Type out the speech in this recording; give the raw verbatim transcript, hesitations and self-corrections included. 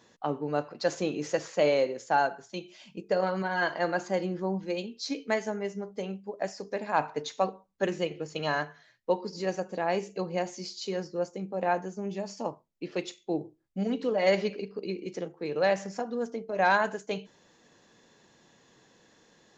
Alguma coisa assim, isso é sério, sabe, assim. Então é uma é uma série envolvente, mas ao mesmo tempo é super rápida. Tipo, por exemplo, assim, há poucos dias atrás eu reassisti as duas temporadas num dia só. E foi, tipo, muito leve e e e tranquilo. É, são só duas temporadas, tem